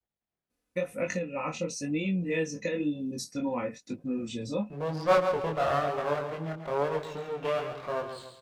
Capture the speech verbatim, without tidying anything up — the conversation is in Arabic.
في آخر عشر سنين هي الذكاء الاصطناعي في التكنولوجيا، صح؟ بالظبط كده، اه اللي هو الدنيا اتطورت فيه جامد خالص.